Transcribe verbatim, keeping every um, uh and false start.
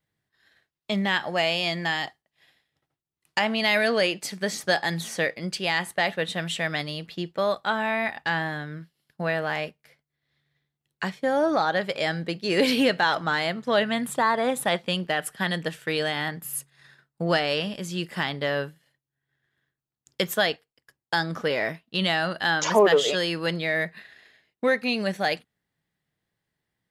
in that way, and that, I mean, I relate to this, the uncertainty aspect, which I'm sure many people are, um, where, like, I feel a lot of ambiguity about my employment status. I think that's kind of the freelance way, is you kind of, it's, like, unclear, you know, um, totally. Especially when you're working with, like,